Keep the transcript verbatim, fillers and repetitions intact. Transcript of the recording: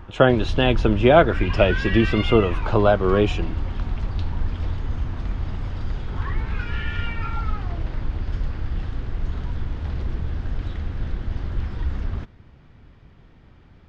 trying to snag some geography types to do some sort of collaboration.